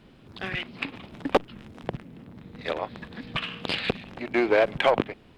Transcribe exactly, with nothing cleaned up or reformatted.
All right. Ella, you do that and talk to me.